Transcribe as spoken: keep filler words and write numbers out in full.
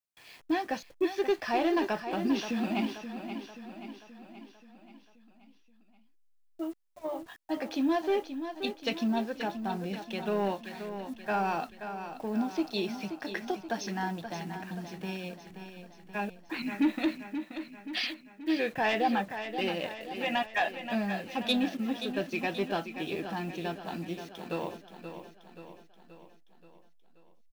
なんかすぐ帰れなかったんですよね。なんか気まずいっちゃ気まずかったんですけど、がこの席せっかく取ったしなみたいな感じですぐ帰らなくて、でなんか、うん、先にその人たちが出たっていう感じだったんですけど、